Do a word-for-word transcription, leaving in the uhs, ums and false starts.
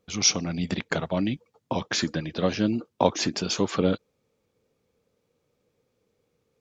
Els gasos són anhídrid carbònic, òxid de nitrogen, òxids de sofre.